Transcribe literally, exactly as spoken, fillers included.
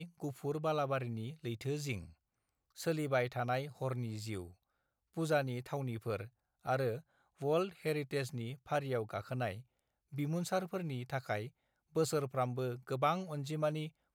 गुफुर बालाबारिनि लैथो जिं, सोलिबाय थानाय हरनि जिउ, पूजानि थावनिफोर आरो वर्ल्ड हेरिटेजनि फारियाव गाखोनाय बिमुनसारफोरनि थाखाय बोसोरफ्रामबो गोबां अनजिमानि